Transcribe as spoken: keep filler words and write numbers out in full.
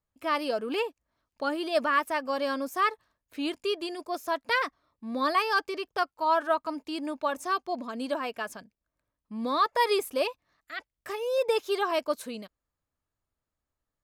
अधिकारीहरूले पहिले वाचा गरेअनुसार फिर्ती दिनुको सट्टा मलाई अतिरिक्त कर रकम तिर्नुपर्छ पो भनिरहेका छन्। म त रिसले आँखै देखिरहेको छुइनँ।